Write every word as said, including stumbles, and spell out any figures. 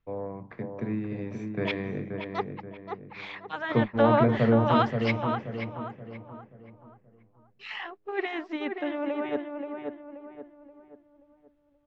Oh, qué triste. O sea, yo ¿Cómo todo, que hasta luego? oh, pobrecito, yo me lo voy a